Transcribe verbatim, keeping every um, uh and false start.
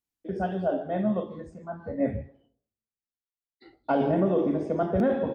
Tres años al menos lo tienes que mantener. Al menos lo tienes que mantener,